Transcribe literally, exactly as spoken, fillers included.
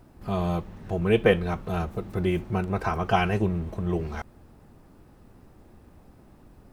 เอ่อผมไม่ได้เป็นครับอ่าพอดีมันมาถามอาการให้คุณคุณลุงครับ